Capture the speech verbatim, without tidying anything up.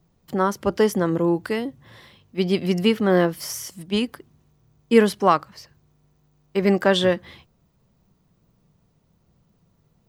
нас потиснув руки, відвів мене в бік і розплакався. І він каже,